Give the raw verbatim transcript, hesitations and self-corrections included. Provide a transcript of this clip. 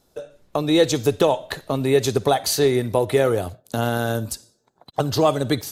on the edge of the dock, on the edge of the Black Sea in Bulgaria, and I'm driving a big